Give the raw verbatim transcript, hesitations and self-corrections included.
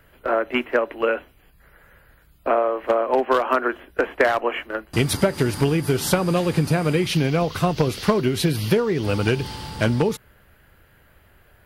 uh, detailed lists of uh, over one hundred establishments. Inspectors believe the salmonella contamination in El Campo's produce is very limited, and most